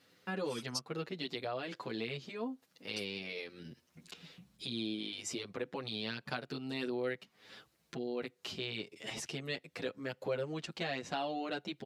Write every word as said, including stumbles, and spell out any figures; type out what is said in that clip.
Claro, yo me acuerdo que yo llegaba del colegio em, y siempre ponía Cartoon Network porque es que me, creo, me acuerdo mucho que a esa hora, tipo